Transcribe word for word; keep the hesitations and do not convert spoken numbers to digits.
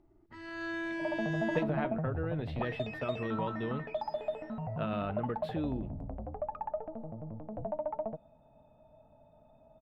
Things I haven't heard her in, and she actually sounds really well doing. Uh, number two,